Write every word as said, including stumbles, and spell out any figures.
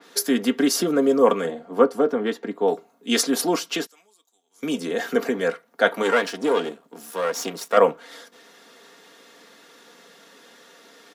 депрессивно-минорные. Вот в этом весь прикол. Если слушать чисто музыку в миди, например, как мы раньше делали в семьдесят втором,